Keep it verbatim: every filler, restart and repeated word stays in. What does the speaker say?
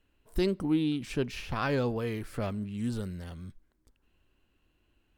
think we should shy away from using them.